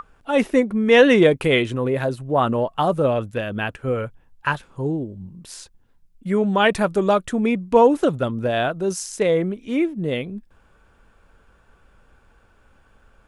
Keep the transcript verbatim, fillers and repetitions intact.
I think Millie occasionally has one or other of them at her at-homes. You might have the luck to meet both of them there the same evening."